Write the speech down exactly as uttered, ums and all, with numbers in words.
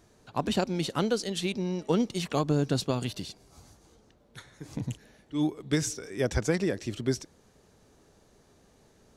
Aber ich habe mich anders entschieden und ich glaube, das war richtig. Du bist ja tatsächlich aktiv. Du bist